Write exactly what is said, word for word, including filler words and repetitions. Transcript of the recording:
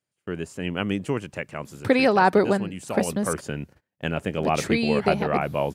for this same. I mean, Georgia Tech counts as a pretty tree elaborate. This one you saw Christmas, in person, and I think a lot of people had their eyeballs